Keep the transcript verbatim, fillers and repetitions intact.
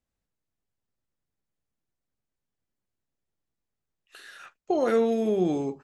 Pô, eu.